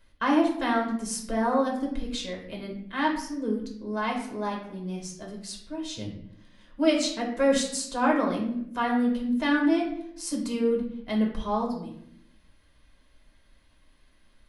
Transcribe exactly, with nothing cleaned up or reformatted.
I had found the spell of the picture in an absolute life-likeliness of expression, which, at first startling, finally confounded, subdued, and appalled me.